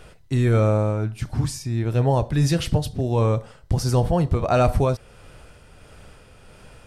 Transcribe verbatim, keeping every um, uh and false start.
Et euh, du coup, c'est vraiment un plaisir, je pense, pour, euh, pour ces enfants. Ils peuvent à la fois